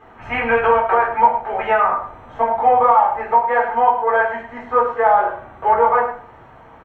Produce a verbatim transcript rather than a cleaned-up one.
S'il ne doit pas être mort pour rien, son combat, ses engagements pour la justice sociale, pour le reste